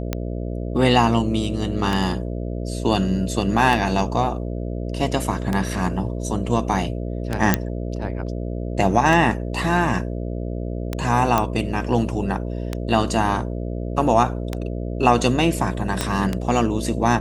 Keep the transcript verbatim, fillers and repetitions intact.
เวลาเรามีเงินมาส่วนส่วนมากอ่ะเราก็แค่จะฝากธนาคารเนาะคนทั่วไปใช่อ่ะใช่ครับแต่ว่าถ้าถ้าเราเป็นนักลงทุนอ่ะเราจะต้องบอกว่าเราจะไม่ฝากธนาคารเพราะเรารู้สึกว่า